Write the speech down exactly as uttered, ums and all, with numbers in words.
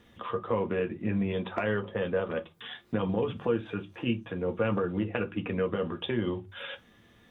COVID in the entire pandemic. Now, most places peaked in November, and we had a peak in November too.